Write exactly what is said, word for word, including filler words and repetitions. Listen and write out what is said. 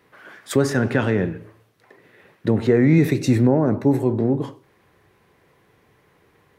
soit c'est un cas réel. Donc il y a eu effectivement un pauvre bougre